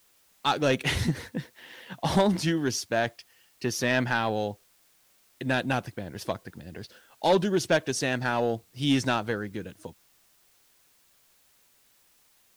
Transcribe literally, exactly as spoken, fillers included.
I, like, all due respect to Sam Howell, not not the Commanders, fuck the Commanders. All due respect to Sam Howell, he is not very good at football.